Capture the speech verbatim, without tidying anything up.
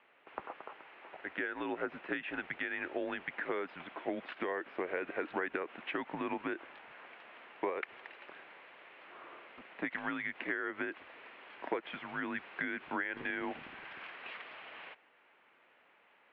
Again, a little hesitation in the beginning, only because it was a cold start, so I had to ride out the choke a little bit. But taking really good care of it. Clutch is really good, brand new.